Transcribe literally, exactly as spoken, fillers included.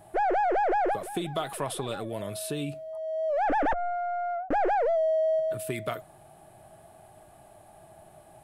Got feedback for oscillator one on C, and feedback